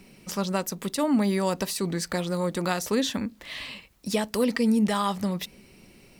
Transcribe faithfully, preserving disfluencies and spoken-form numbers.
наслаждаться путем, мы ее отовсюду из каждого утюга слышим. Я только недавно